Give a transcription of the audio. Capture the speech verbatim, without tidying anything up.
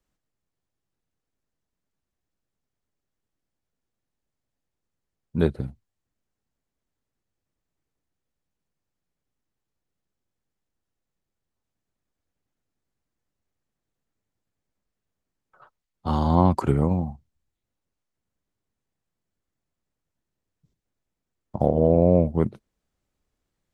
네네. 아, 그래요? 어, 그-